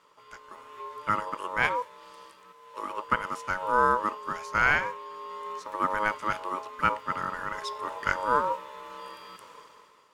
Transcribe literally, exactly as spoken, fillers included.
Orang beriman, iman atas nama berpuasa, sebagaimana telah diwajibkan kepada orang-orang sebelum kamu.